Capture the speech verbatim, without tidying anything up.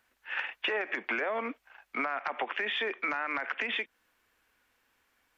και επιπλέον να αποκτήσει, να ανακτήσει